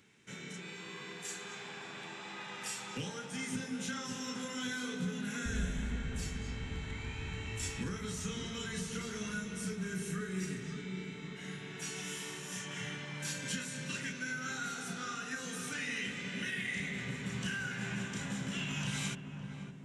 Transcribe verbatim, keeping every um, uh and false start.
All a decent child with my open hand. Wherever somebody struggling to be free. Just look in their eyes, man, you'll see me.